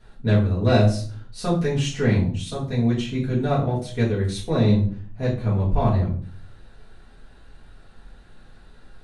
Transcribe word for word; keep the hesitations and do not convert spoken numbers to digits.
Nevertheless, something strange, something which he could not altogether explain, had come upon him.